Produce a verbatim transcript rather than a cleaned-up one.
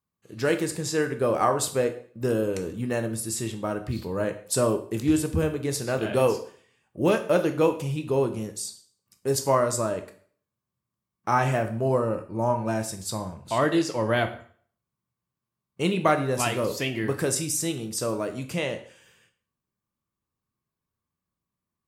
Drake is considered to GOAT. I respect the unanimous decision by the people, right? So if you was to put him against another nice. GOAT, what other GOAT can he go against as far as like, I have more long-lasting songs? Artist or rapper? Anybody that's like a GOAT. Singer. Because he's singing. So like you can't.